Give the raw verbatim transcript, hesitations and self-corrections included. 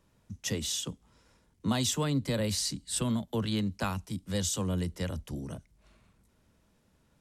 successo, ma i suoi interessi sono orientati verso la letteratura.